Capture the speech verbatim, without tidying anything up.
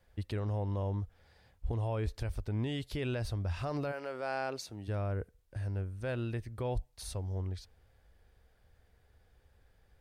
Tycker hon honom. Hon har ju träffat en ny kille som behandlar henne väl, som gör henne väldigt gott, som hon liksom